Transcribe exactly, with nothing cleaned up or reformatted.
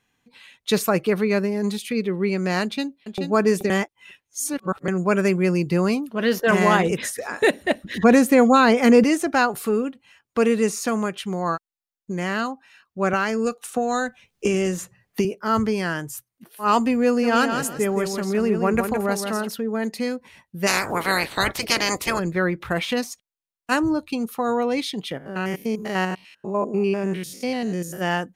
just like every other industry, to reimagine what is their and what are they really doing? What is their and why? It's, uh, what is their why? And it is about food, but it is so much more. Now, what I look for is the ambiance. I'll be really, really honest. honest. There, there were some, some really, really wonderful, wonderful restaurants, restaurants we went to that were very hard to get into and very precious. I'm looking for a relationship. And I think that what we understand is that